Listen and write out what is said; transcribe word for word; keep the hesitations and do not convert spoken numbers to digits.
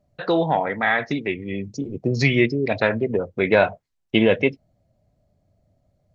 câu hỏi mà chị phải chị phải tư duy ấy chứ làm sao em biết được bây giờ. Thì bây giờ tiếp